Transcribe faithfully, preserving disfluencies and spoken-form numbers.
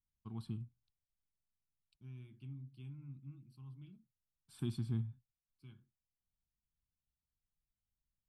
algo así. Eh, ¿quién, quién? Mm, ¿Son los mil? Sí, sí, sí. Sí.